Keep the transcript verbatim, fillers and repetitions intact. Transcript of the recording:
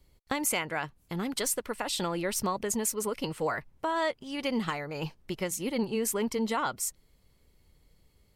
I'm Sandra, and I'm just the professional your small business was looking for. But you didn't hire me because you didn't use LinkedIn Jobs.